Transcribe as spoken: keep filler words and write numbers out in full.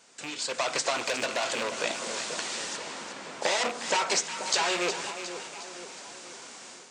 फिर से पाकिस्तान के अंदर दाखिल होते हैं और पाकिस्तान चाहे वो